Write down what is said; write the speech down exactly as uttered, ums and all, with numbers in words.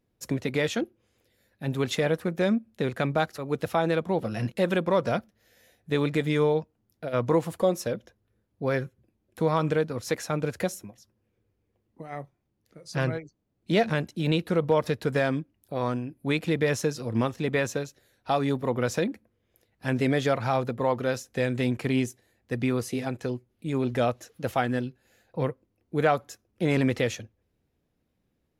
risk mitigation, and we'll share it with them. They will come back to, with the final approval. And every product, they will give you a proof of concept with two hundred or six hundred customers. Wow, that's and, amazing. Yeah, and you need to report it to them on weekly basis or monthly basis, how you're progressing, and they measure how the progress, then they increase the B O C until you will get the final or without any limitation.